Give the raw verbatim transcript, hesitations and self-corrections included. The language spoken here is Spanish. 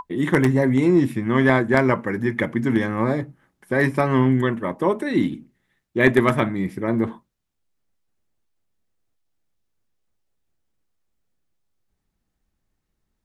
Híjole, ya bien, y si no, ya, ya la perdí el capítulo, ya no da. Pues ahí están un buen ratote y, y ahí te vas administrando.